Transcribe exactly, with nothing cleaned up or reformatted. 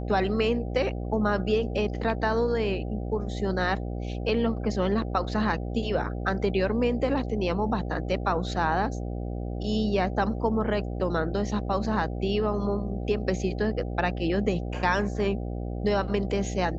actualmente, o más bien he tratado de incursionar en lo que son las pausas activas. Anteriormente las teníamos bastante pausadas y ya estamos como retomando esas pausas activas, un, un tiempecito de que- para que ellos descansen, nuevamente se